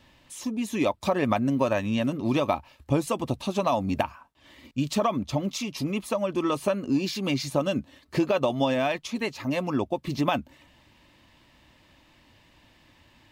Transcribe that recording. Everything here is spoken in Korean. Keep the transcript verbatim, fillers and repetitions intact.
수비수 역할을 맡는 것 아니냐는 우려가 벌써부터 터져나옵니다. 이처럼 정치 중립성을 둘러싼 의심의 시선은 그가 넘어야 할 최대 장애물로 꼽히지만